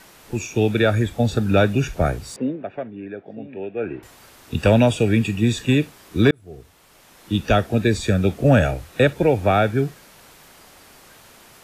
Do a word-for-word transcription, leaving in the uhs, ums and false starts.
sobre a responsabilidade dos pais. Sim, da família como Sim. um todo ali. Então, o nosso ouvinte diz que levou e está acontecendo com ela. É provável